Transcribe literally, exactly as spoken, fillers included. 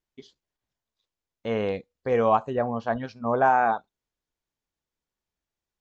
eh, pero hace ya unos años no la,